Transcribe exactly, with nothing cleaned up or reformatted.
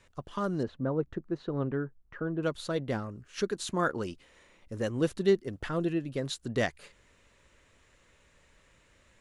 Upon this, Melek took the cylinder, turned it upside down, shook it smartly, and then lifted it and pounded it against the deck.